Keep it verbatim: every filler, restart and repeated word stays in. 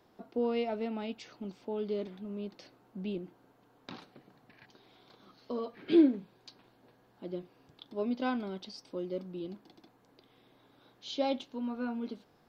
Apoi avem aici un folder numit bin. Uh, Haide. Vom intra în acest folder bin. Și aici vom avea multe